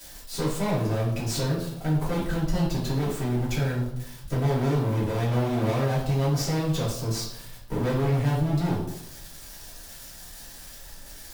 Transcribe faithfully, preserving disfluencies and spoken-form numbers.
So far as I am concerned, I am quite contented to wait for your return, the more willingly that I know you are acting on the side of justice, but what will you have me do?